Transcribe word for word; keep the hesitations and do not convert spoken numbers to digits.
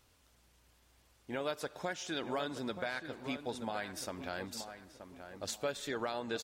You know, that's a question that runs in the back of people's minds sometimes, especially around this